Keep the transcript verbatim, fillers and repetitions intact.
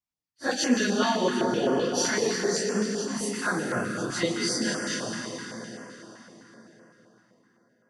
Such an allowable period takes the camera to take a snapshot.